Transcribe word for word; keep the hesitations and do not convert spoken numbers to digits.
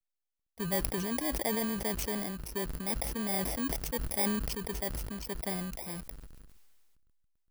Die Weltgesundheitsorganisation empfiehlt maximal fünf Prozent zugesetzten Zucker im Tag.